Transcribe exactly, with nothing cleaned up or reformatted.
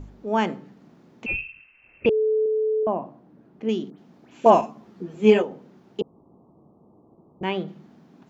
one, four, three, four, zero, eight, nine,